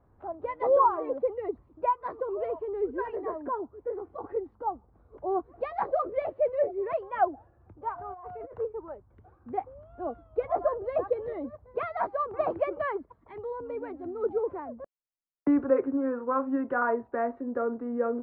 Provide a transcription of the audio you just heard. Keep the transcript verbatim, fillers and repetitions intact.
Get that unbreaking news! Get that unbreaking news right now! There's a skull! There's a fucking skull! Oh, get that unbreaking news right now! That, no, I shouldn't piece of wood. That, no, get that unbreaking news! Get that unbreaking news! And below me words, I'm no joking. Breaking news, love you guys, Bess and Dundee Young.